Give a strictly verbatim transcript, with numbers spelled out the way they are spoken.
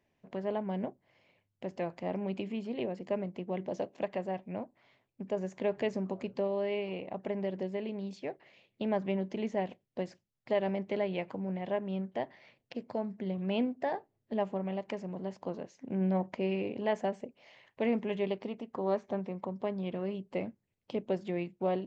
pues a la mano, pues te va a quedar muy difícil y básicamente igual vas a fracasar, ¿no? Entonces creo que es un poquito de aprender desde el inicio y más bien utilizar pues claramente la guía como una herramienta que complementa la forma en la que hacemos las cosas, no que las hace. Por ejemplo, yo le critico bastante a un compañero de I T, que pues yo igual